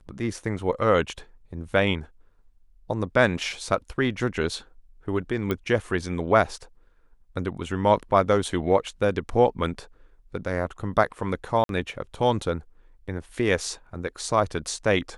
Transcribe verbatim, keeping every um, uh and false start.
but these things were urged in vain. On the bench sat three judges who had been with Jeffreys in the West, and it was remarked by those who watched their deportment that they had come back from the carnage at Taunton in a fierce and excited state.